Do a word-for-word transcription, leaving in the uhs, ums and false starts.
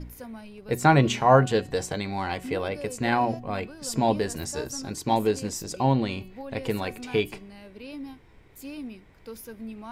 it's not in charge of this anymore. I feel like it's now like small businesses and small businesses only that can like take